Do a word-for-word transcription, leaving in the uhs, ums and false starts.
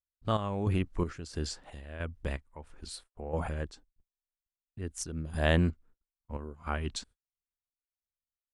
Now he pushes his hair back off his forehead. It's a man, all right.